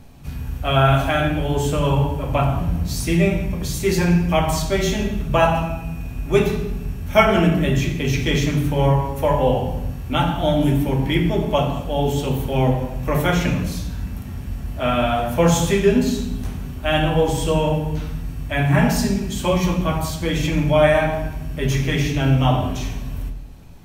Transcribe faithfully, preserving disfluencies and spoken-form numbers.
Uh, and also but citizen, citizen participation, but with permanent edu education for, for all, not only for people, but also for professionals, uh, for students, and also enhancing social participation via education and knowledge.